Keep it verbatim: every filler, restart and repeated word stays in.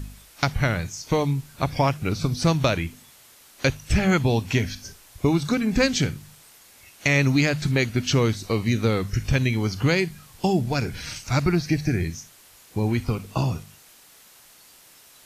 a parents, from a partner, from somebody, a terrible gift, but with good intention. And we had to make the choice of either pretending it was great, oh, what a fabulous gift it is. Well, we thought, oh,